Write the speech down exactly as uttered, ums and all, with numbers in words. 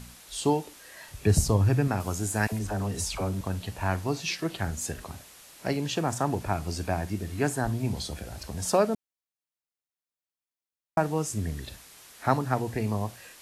صبح به صاحب مغازه زنگ میزنه و اصرار میکنه که پروازش رو کنسل کنه. اگه میشه مثلا با پرواز بعدی بره یا زمینی مسافرت کنه. صاحب پرواز نمیره. همون هواپیما